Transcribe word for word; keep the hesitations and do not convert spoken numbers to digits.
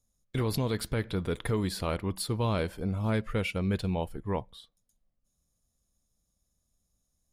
It was not expected that coesite would survive in high-pressure metamorphic rocks.